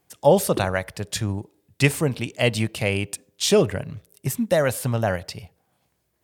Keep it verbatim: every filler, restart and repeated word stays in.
It's also directed to differently educate children. Isn't there a similarity?